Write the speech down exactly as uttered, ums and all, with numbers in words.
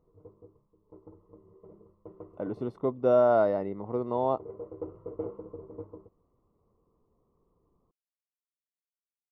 الاوسيلوسكوب ده يعني المفروض ان هو